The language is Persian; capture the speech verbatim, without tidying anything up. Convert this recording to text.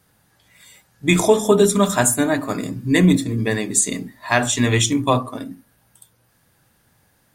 بی خود خودتونو خسته نکنین. نمیتونین بنویسین. هرچی نوشتین پاک کنین.